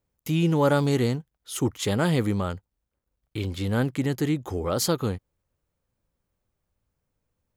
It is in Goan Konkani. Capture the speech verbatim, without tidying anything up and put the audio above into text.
तीन वरां मेरेन सुटचें ना हें विमान. इंजिनांत कितें तरी घोळ आसा खंय.